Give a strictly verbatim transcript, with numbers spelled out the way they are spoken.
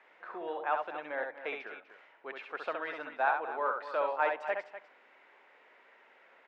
cool alphanumeric pager, which for some reason that would work. So I text